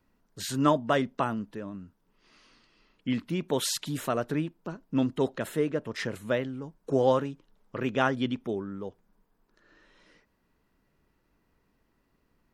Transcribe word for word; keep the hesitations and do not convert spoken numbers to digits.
snobba il Pantheon. Il tipo schifa la trippa, non tocca fegato, cervello, cuori, rigaglie di pollo.